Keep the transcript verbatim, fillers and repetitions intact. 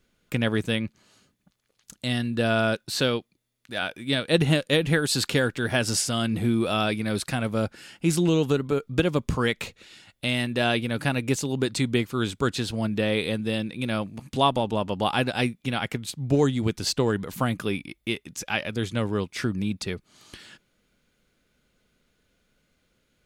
and everything. And uh, so, uh, you know, Ed Ed Harris's character has a son who, uh, you know, is kind of a he's a little bit of a, bit of a prick. And, uh, you know, kind of gets a little bit too big for his britches one day, and then, you know, blah, blah, blah, blah, blah. I, I you know, I could bore you with the story, but frankly, it's I, there's no real true need to.